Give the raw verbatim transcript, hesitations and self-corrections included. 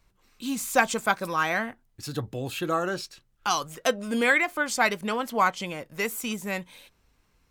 He's such a fucking liar. He's such a bullshit artist. Oh, the, the Married at First Sight, if no one's watching it, this season,